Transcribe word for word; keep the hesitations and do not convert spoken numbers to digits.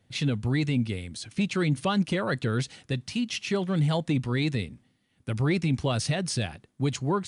of breathing games featuring fun characters that teach children healthy breathing. The Breathing Plus headset, which works